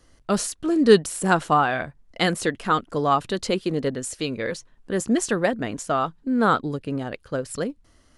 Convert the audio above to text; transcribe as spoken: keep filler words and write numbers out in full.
"A splendid sapphire," answered Count Galofta, taking it in his fingers, but as Mister Redmain saw, not looking at it closely.